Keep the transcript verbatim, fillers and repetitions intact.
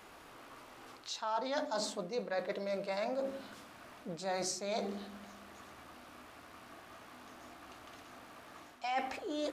क्षारीय अशुद्धि ब्रैकेट में गैंग जैसे एफ ई